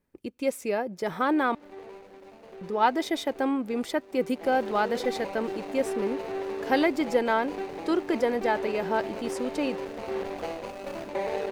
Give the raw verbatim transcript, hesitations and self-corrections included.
इत्यस्य जहाँनामा द्वादशशतं विंशत्यधिक द्वादशशतं इत्यस्मिन् खलज जनान् तुर्क जनजातयः इति सूचयित्वा